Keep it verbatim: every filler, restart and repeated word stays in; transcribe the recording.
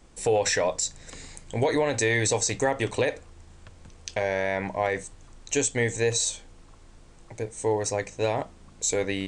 four shots. And what you want to do is obviously grab your clip. Um, I've just moved this a bit forwards like that, so the